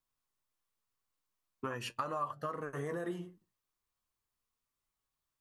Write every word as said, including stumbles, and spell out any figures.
ماشي، انا هختار هنري.